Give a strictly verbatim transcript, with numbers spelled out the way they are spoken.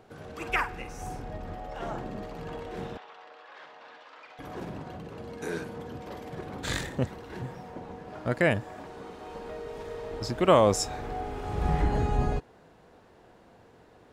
We got this! Okay. Das sieht gut aus.